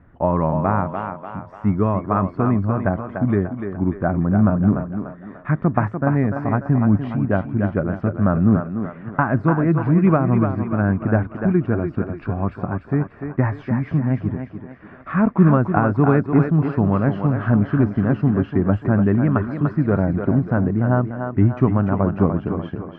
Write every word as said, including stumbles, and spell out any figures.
آرام بخش، سیگار و امثال اینها در طول گروه درمانی ممنوع. حتی بستن ساعت مچی در طول جلسات ممنوع. اعضا باید جوری برنامه‌ریزی کنند که در طول جلسات چهار ساعته دستشوییشون نگیره. هر کدوم از اعضا باید اسم و شماره‌شون همیشه به سینه‌شون باشه و صندلی مخصوصی دارن که اون صندلی هم به هیچ عنوان نباید جابجا بشه.